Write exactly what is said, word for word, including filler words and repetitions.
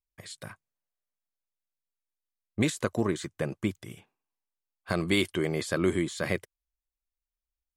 meistä. Mistä kuri sitten piti? Hän viihtyi niissä lyhyissä hetkissä.